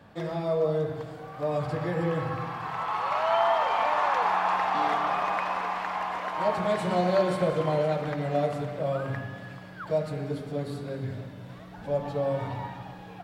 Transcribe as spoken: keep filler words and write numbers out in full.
Highway uh, to get here. Not to mention all the other stuff that might happen in your life that uh, got you to this place today. But uh,